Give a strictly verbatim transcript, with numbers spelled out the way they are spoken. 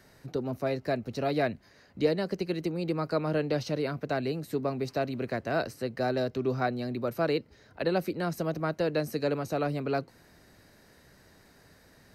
untuk memfailkan perceraian. Diana ketika ditemui di Mahkamah Rendah Syariah Petaling, Subang Bestari berkata segala tuduhan yang dibuat Farid adalah fitnah semata-mata dan segala masalah yang berlaku